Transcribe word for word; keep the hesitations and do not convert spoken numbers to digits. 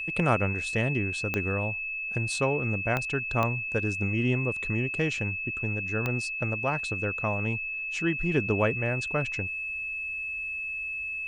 "We cannot understand you," said the girl, and so in the bastard tongue that is the medium of communication between the Germans and the blacks of their colony, she repeated the white man's question.